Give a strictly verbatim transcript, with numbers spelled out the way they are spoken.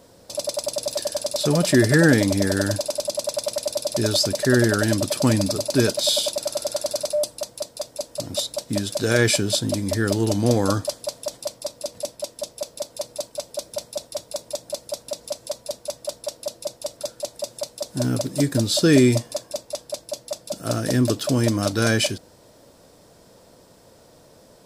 So what you're hearing here is the carrier in between the bits. Let's use dashes and you can hear a little more. Uh, but you can see uh, in between my dashes